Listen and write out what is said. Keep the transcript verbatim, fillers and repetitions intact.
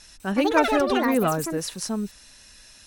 I think I failed to realise this for some...